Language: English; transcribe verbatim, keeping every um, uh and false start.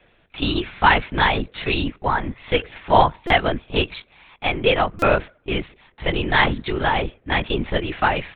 T five nine three one six four seven H and date of birth is twenty-ninth July nineteen thirty-five.